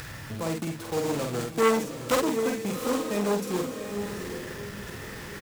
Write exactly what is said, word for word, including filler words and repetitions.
by the total number of things. Double click the front end onto it.